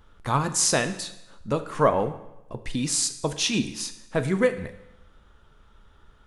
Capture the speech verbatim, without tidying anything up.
God sent the crow a piece of cheese. Have you written it?